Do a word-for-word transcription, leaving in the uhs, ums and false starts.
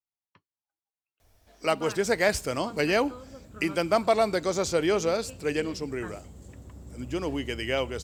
La qüestió és aquesta, no? Veieu? Intentant parlar de coses serioses, traient un somriure. Jo no vull que digueu que